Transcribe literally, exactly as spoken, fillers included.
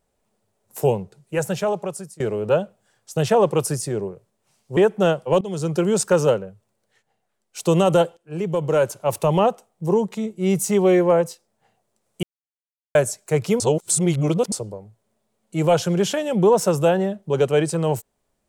фонд. Я сначала процитирую, да? Сначала процитирую. Вы это в одном из интервью сказали, что надо либо брать автомат в руки и идти воевать, и каким способом. И вашим решением было создание благотворительного фонда.